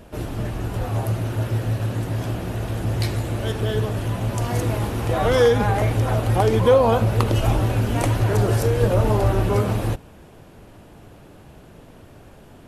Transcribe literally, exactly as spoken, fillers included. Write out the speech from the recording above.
Hey, Kayla. Hey, how you doing? Good to see you. Hello, everybody.